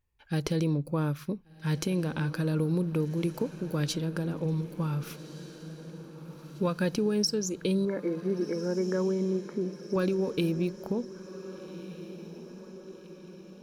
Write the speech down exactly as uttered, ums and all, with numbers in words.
atali mukwafu ate nga akalala omuddo oguliko gwa kiragala omukwafu. Wakati w'ensozi ennya eziri emabega w'emiti waliwo ebikko